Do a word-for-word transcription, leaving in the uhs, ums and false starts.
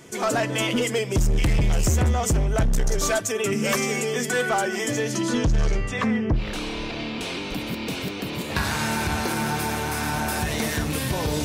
All like that, it made me scared. I sell off some luck, took a shot to the head. It's been five years and she should know the ten. I am the